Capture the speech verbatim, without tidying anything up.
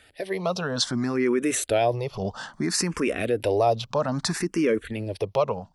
Every mother is familiar with this style nipple. We have simply added the large bottom to fit the opening of the bottle.